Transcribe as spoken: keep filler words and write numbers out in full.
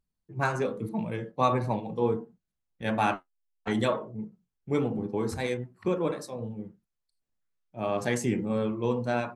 mang rượu từ phòng ấy qua bên phòng của tôi, thì bà ấy nhậu nguyên một buổi tối say khướt luôn đấy, xong uh, say xỉn rồi luôn ra